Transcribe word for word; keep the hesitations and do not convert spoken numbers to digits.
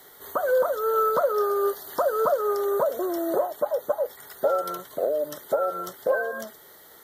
Boom, boom, boom, boom.